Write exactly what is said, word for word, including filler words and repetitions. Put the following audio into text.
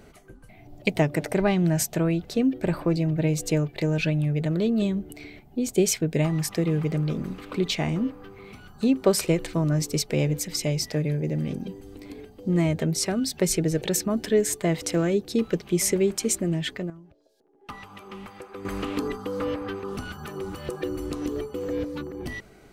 Итак, открываем настройки, проходим в раздел приложения уведомления и здесь выбираем историю уведомлений. Включаем, и после этого у нас здесь появится вся история уведомлений. На этом все. Спасибо за просмотр, ставьте лайки, подписывайтесь на наш канал.